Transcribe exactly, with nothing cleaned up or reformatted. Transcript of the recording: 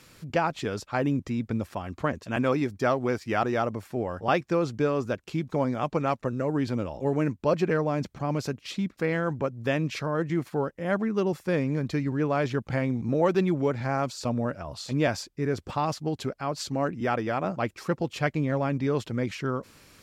gotchas hiding deep in the fine print. And I know you've dealt with yada yada before, like those bills that keep going up and up for no reason at all. Or when budget airlines promise a cheap fare but then charge you for every little thing until you realize you're paying more than you would have somewhere else. And yes, it is possible to outsmart yada yada, like triple checking airline deals to make sure